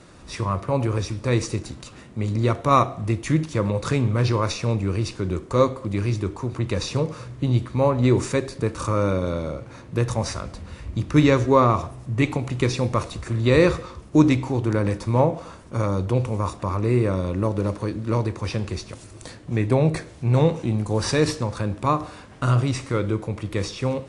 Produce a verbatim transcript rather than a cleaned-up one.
sur un plan du résultat esthétique. Mais il n'y a pas d'étude qui a montré une majoration du risque de coque ou du risque de complications uniquement lié au fait d'être euh, d'être enceinte. Il peut y avoir des complications particulières au décours de l'allaitement euh, dont on va reparler euh, lors, de la, lors des prochaines questions. Mais donc, non, une grossesse n'entraîne pas un risque de complications